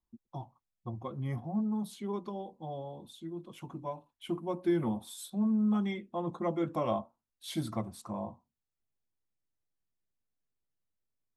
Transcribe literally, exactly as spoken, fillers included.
あ、なんか日本の仕事、あ、仕事、職場、職場っていうのはそんなにあの比べたら静かですか？